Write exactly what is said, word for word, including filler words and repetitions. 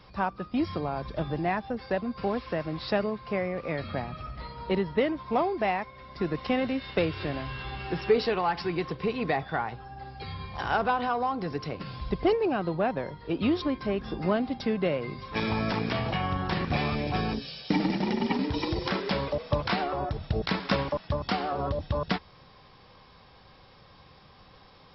Top the fuselage of the NASA seven forty-seven shuttle carrier aircraft. It is then flown back to the Kennedy Space Center. The space shuttle actually gets a piggyback ride. About how long does it take? Depending on the weather, it usually takes one to two days.